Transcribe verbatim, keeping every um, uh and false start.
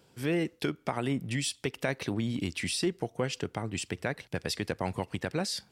Je vais te parler du spectacle, oui, et tu sais pourquoi je te parle du spectacle ? Bah parce que t'as pas encore pris ta place.